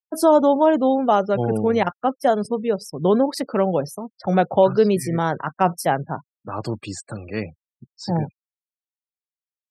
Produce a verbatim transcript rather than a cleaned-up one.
저 너 말이 너무 맞아. 어. 그 돈이 아깝지 않은 소비였어. 너는 혹시 그런 거였어? 정말 거금이지만 아깝지 않다. 나도 비슷한 게 지금 어.